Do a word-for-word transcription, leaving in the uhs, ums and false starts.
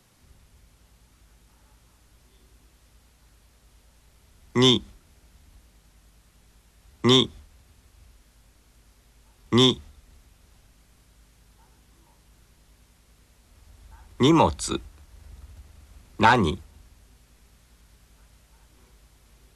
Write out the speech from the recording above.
に、に、に、荷物、何、